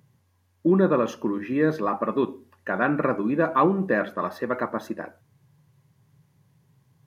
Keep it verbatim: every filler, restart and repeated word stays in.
Una de les crugies l'ha perdut, quedant reduïda a un terç de la seva capacitat.